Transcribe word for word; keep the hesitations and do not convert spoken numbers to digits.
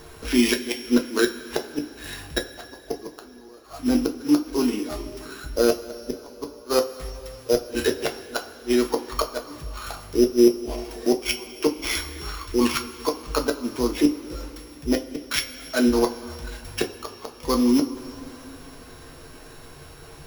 في من المسؤولية والقدم التونسي ما يمكنش أنه تكون